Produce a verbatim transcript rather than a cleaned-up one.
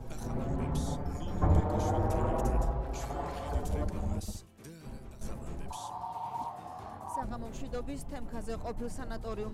საღამო მშვიდობის თემქაზე ყოფილ სანატორიუმ